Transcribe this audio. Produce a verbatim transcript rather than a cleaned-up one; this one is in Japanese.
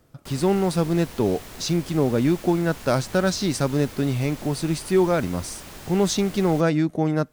既存のサブネットを新機能が有効になった新しいサブネットに変更する必要があります。この新機能が有効になっ